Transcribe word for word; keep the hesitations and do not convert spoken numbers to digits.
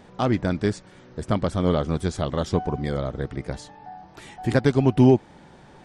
habitantes están pasando las noches al raso por miedo a las réplicas. Fíjate cómo tuvo